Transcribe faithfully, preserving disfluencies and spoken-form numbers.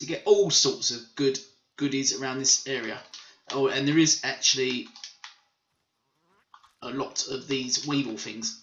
to get all sorts of good goodies around this area. Oh, and there is actually a lot of these weevil things.